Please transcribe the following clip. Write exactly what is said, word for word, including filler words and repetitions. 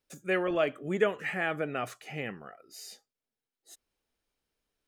they were like, we don't have enough cameras.